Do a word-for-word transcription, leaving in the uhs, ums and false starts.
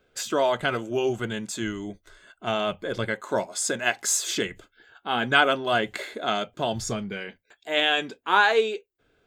straw kind of woven into uh, like a cross, an X shape, uh, not unlike uh, Palm Sunday. And I